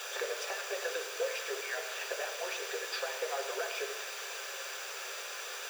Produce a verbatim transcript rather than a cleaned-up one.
It's going to tap into this moisture here, and that moisture is going to track in our direction.